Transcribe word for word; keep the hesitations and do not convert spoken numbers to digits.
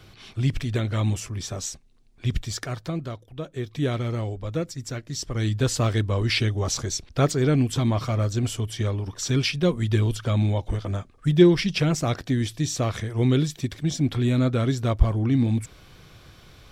ლიფტიდან გამოსვლისას. ლიფტის კართან დაყუდა ერთი არარაობა და წიწაკის სპრეი და საღებავი შეგვასხეს. დაწერა ნუცა მახარაძემ სოციალურ ქსელში და ვიდეოც გამოაქვეყნა. ვიდეოში ჩანს აქტივისტის სახე, რომელიც თითქმის მთლიანად არის დაფარული მომწვანო